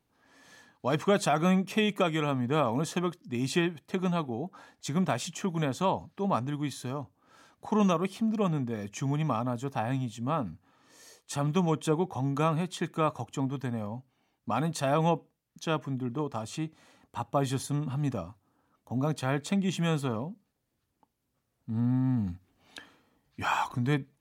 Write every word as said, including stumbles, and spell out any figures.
와이프가 작은 케이크 가게를 합니다. 오늘 새벽 네 시에 퇴근하고 지금 다시 출근해서 또 만들고 있어요. 코로나로 힘들었는데 주문이 많아져 다행이지만 잠도 못 자고 건강 해칠까 걱정도 되네요. 많은 자영업자분들도 다시 바빠지셨으면 합니다. 건강 잘 챙기시면서요. 음, 야, 근데